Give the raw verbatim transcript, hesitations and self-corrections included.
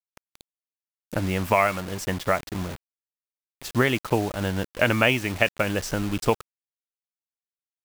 and the environment that it's interacting with. It's really cool and an, an amazing headphone listen. We talk